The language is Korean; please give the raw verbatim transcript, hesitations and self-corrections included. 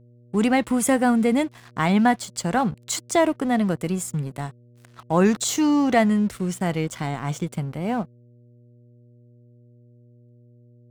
우리말 부사 가운데는 알맞추처럼 추자로 끝나는 것들이 있습니다. 얼추라는 부사를 잘 아실 텐데요.